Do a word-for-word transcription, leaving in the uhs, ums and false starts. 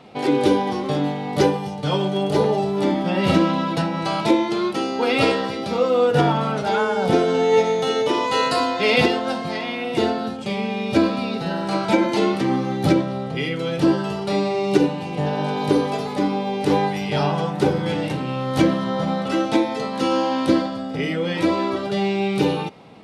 No more pain when we put our lives in the hands of Jesus. He will lead us beyond the rain. He will